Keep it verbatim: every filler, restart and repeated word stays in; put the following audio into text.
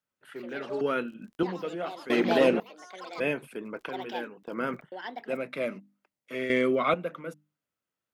في في ميلانو، ميلانو. هو لا الدومو هو ده بيقع ميلانو، في في ميلانو، ميلانو، المكان ميلانو. تمام، في ده المكان مكانه. ميلانو تمام، هو عندك ده مكانه. آآ وعندك مث